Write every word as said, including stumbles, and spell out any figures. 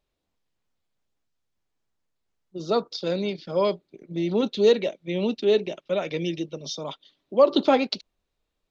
بالظبط فاهمني، فهو بيموت ويرجع، بيموت ويرجع، فلا جميل جدا الصراحه. وبرضه في حاجات